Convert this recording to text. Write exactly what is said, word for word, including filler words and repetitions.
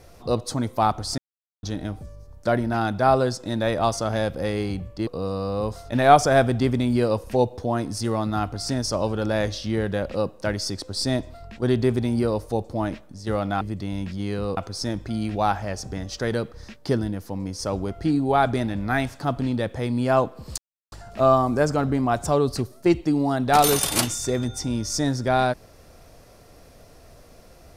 up twenty-five percent and thirty-nine dollars, and they also have a div of and they also have a dividend yield of four point zero nine percent. So over the last year, they're up thirty-six percent with a dividend yield of four point zero nine dividend yield percent. P E Y has been straight up killing it for me. So with P E Y being the ninth company that paid me out, um, that's gonna bring my total to fifty-one dollars and seventeen cents, guys.